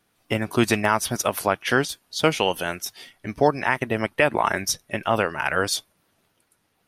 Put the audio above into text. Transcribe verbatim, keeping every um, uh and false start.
It includes announcements of lectures, social events, important academic deadlines, and other matters.